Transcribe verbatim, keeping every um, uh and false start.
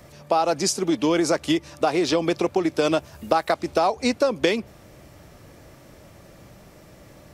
para distribuidores aqui da região metropolitana da capital e também